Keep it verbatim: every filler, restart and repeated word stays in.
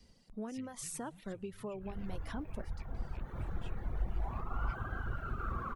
One must suffer before one may comfort.